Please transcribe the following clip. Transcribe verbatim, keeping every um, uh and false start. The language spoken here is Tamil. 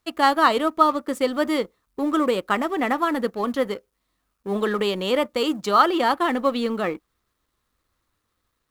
வேலைக்காக ஐரோப்பாவுக்கு செல்வது உங்களுடைய கனவு நனவானது போன்றது. உங்களுடைய நேரத்தை ஜாலியாக அனுபவியுங்கள்.